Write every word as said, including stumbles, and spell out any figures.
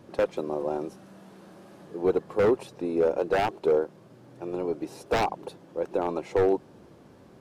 touching the lens, it would approach the uh, adapter, and then it would be stopped right there on the shoulder,